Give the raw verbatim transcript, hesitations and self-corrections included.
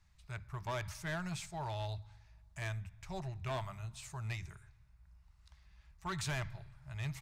that provide fairness for all and total dominance for neither. For example, an